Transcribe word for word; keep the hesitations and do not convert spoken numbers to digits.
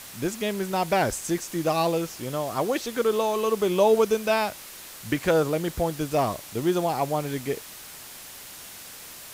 this game is not bad. sixty dollars, you know. I wish it could have lowered a little bit lower than that, because let me point this out. The reason why I wanted to get